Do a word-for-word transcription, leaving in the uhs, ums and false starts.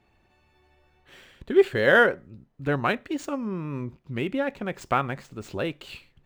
To be fair, there might be some... Maybe I can expand next to this lake.